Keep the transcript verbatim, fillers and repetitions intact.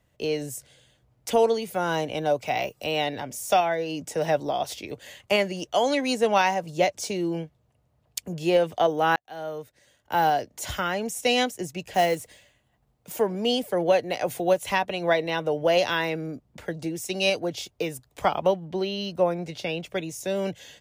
is totally fine and okay. And I'm sorry to have lost you. And the only reason why I have yet to give a lot of uh, timestamps is because for me, for what for what's happening right now, the way I'm producing it, which is probably going to change pretty soon